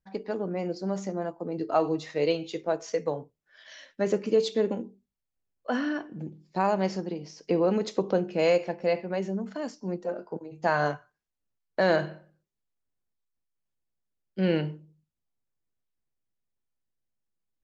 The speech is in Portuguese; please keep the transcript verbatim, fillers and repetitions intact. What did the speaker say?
que pelo menos uma semana comendo algo diferente pode ser bom. Mas eu queria te perguntar. Ah, fala mais sobre isso. Eu amo, tipo, panqueca, crepe, mas eu não faço com muita, com muita... Ah, hum,